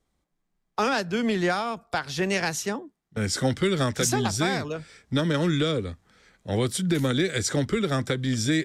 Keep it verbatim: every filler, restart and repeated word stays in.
un à deux milliards par génération. Est-ce qu'on peut le rentabiliser? C'est ça l'affaire, là. Non, mais on l'a, là. On va-tu le démolir? Est-ce qu'on peut le rentabiliser